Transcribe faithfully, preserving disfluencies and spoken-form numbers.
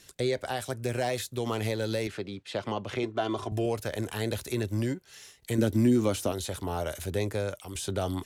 En je hebt eigenlijk de reis door mijn hele leven... die zeg maar begint bij mijn geboorte en eindigt in het nu. En dat nu was dan zeg maar, even denken, Amsterdam,